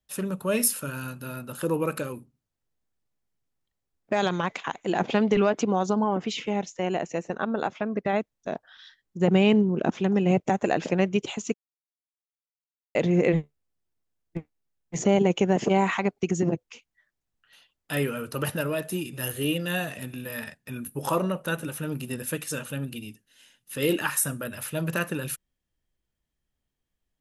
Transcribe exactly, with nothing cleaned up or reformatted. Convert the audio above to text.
فيلم كويس فده ده خير وبركة قوي. فعلا معاك حق، الافلام دلوقتي معظمها ما فيش فيها رساله اساسا، اما الافلام بتاعت زمان والافلام اللي هي بتاعت الالفينات دي تحس ر- رساله كده فيها حاجه بتجذبك. ايوه ايوه، طب احنا دلوقتي لغينا ال- المقارنة بتاعت الافلام الجديدة، فاكس الافلام الجديدة، فايه الاحسن بقى، الافلام بتاعت الالفينات